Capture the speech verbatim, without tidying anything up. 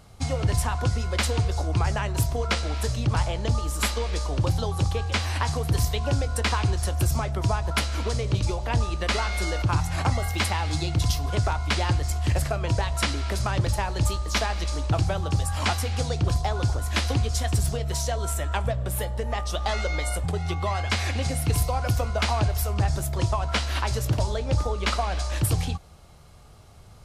On the top would be rhetorical. My nine is portable to keep my enemies historical. With flows of kicking, I cause disfigurement to cognitive. That's my prerogative. When in New York, I need a Glock to live house. I must retaliate to true hip-hop reality. It's coming back to me, cause my mentality is tragically irrelevant. Articulate with eloquence. Through your chest is where the shell is sent. I represent the natural elements, so put your guard up. Niggas get started from the art of some rappers play harder. I just parlay and pull your card up. So keep